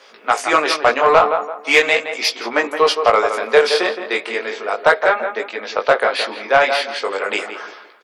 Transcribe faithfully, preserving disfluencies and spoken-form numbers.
nación española tiene instrumentos para defenderse de quienes la atacan, de quienes atacan su unidad y su soberanía.